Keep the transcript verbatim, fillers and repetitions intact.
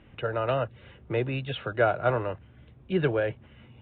turn that on. Maybe he just forgot. I don't know. Either way,